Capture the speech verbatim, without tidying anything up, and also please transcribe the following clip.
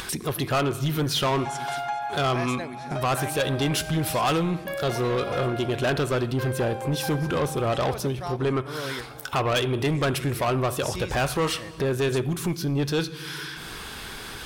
auf die Cardinals Defense schauen, ähm, war es jetzt ja in den Spielen vor allem, also ähm, gegen Atlanta sah die Defense ja jetzt nicht so gut aus oder hatte auch ziemlich Probleme, aber eben in den beiden Spielen vor allem war es ja auch der Pass Rush, der sehr, sehr gut funktioniert hat.